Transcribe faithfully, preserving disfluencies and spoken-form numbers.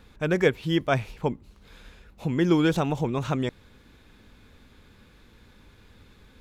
แล้วถ้าเกิดพี่ไปผมผมไม่รู้ด้วยซ้ำว่าผมต้องทำยัง